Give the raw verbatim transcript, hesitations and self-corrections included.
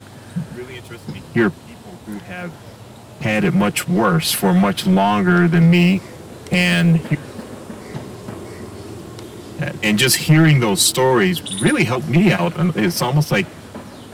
really interesting to hear people who have had it much worse for much longer than me, and and just hearing those stories really helped me out. And it's almost like